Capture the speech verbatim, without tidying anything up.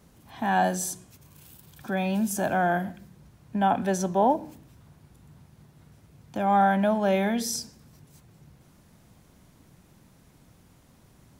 has grains that are not visible. There are no layers.